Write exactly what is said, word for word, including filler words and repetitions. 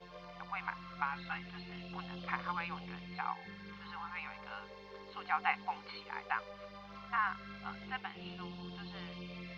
未满十八岁就是不能看，他会用一个胶，就是会会有一个塑胶袋封起来这样子。那呃这本书就是